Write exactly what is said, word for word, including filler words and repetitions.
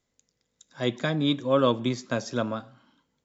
I can't eat all of this Nasi Lemak